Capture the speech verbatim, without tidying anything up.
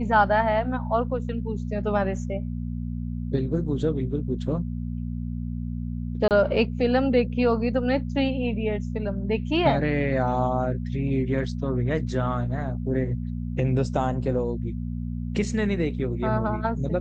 ज्यादा है, मैं और क्वेश्चन पूछती हूँ तुम्हारे से। बिल्कुल पूछो, बिल्कुल पूछो। चलो, एक फिल्म देखी होगी तुमने, थ्री इडियट्स फिल्म देखी है? अरे यार, थ्री इडियट्स तो भैया जान है पूरे हिंदुस्तान के लोगों की। किसने नहीं देखी होगी ये हाँ मूवी, हाँ, मतलब